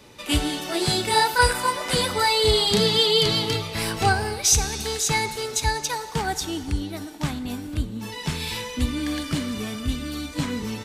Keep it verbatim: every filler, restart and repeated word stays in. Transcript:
给我一个粉红的回忆，我夏天夏天悄悄过去，依然怀念你。